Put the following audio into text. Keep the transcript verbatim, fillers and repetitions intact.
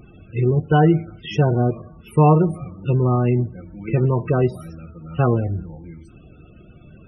Aelodau siarad ffordd ymlaen cefnogaeth Helen.